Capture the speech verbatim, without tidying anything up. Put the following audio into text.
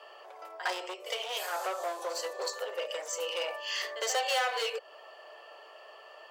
आइए देखते हैं यहाँ पर कौन कौन से पोस्ट पर वैकेंसी है। जैसा कि आप देख